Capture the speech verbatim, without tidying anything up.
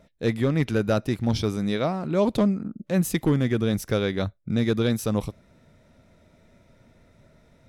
הגיונית לדעתי כמו שזה נראה, לאורטון אין סיכוי נגד ריינס כרגע. נגד ריינס הנוכח...